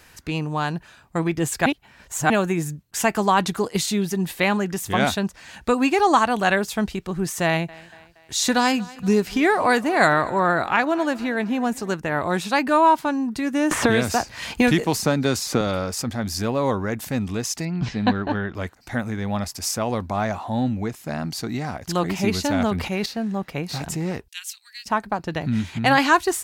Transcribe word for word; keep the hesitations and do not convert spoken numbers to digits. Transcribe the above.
being one where we discuss, so, you know, these psychological issues and family dysfunctions. Yeah. But we get a lot of letters from people who say, should I live here or there? Or I want to live here and he wants to live there. Or should I go off and do this? Or yes. is that, you know, people send us uh, sometimes Zillow or Redfin listings, and we're, we're like, apparently they want us to sell or buy a home with them. So yeah, it's location, crazy what's happening. Location, location, location. That's it. That's what we're going to talk about today. Mm-hmm. And I have to